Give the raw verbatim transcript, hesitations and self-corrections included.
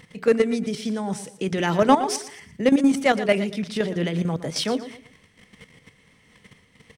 l'économie, des finances et de la relance, le ministère de l'Agriculture et de l'Alimentation,